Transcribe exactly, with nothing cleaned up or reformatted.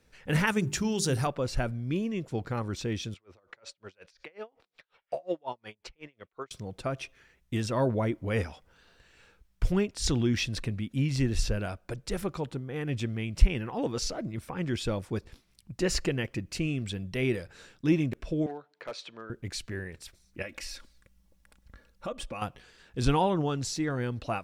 And having tools that help us have meaningful conversations with our customers at scale, all while maintaining a personal touch, is our white whale. Point solutions can be easy to set up, but difficult to manage and maintain. And all of a sudden, you find yourself with disconnected teams and data, leading to poor customer experience. Yikes. HubSpot is an all-in-one C R M platform